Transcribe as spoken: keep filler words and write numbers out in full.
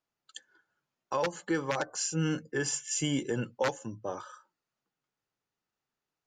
Aufgewachsen ist sie in Offenbach.